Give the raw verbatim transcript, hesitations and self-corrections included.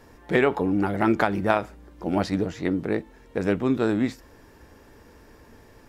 pero con una gran calidad, como ha sido siempre, desde el punto de vista